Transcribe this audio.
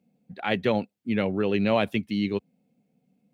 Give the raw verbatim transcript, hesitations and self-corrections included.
I don't, you know, really know. I think the Eagles